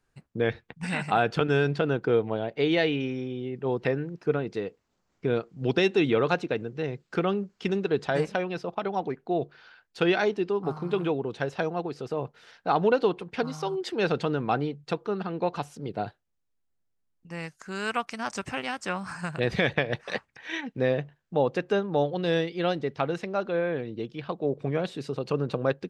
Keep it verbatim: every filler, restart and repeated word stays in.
네. 아, 저는, 저는 그, 뭐야, 에이아이로 된 그런 이제, 그, 모델들 여러 가지가 있는데, 그런 기능들을 잘 네. 사용해서 활용하고 있고, 저희 아이들도 뭐 아, 긍정적으로 잘 사용하고 있어서, 아무래도 좀 아, 편의성 측면에서 저는 많이 접근한 것 같습니다. 네, 그렇긴 하죠. 편리하죠. 네네. 네. 뭐, 어쨌든, 뭐, 오늘 이런 이제 다른 생각을 얘기하고 공유할 수 있어서 저는 정말